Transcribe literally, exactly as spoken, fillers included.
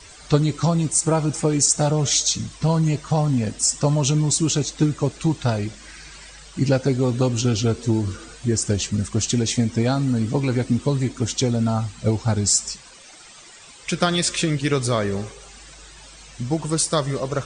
To nie koniec sprawy twojej starości, to nie koniec, to możemy usłyszeć tylko tutaj. I dlatego dobrze, że tu jesteśmy, w Kościele Świętej Anny i w ogóle w jakimkolwiek kościele na Eucharystii. Czytanie z Księgi Rodzaju. Bóg wystawił Abrahamowi